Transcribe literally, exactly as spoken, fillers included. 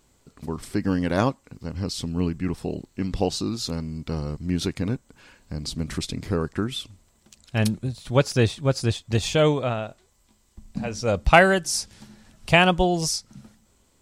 we're figuring it out. That has some really beautiful impulses and uh, music in it, and some interesting characters. And what's this? What's this? This show uh, has uh, pirates, cannibals,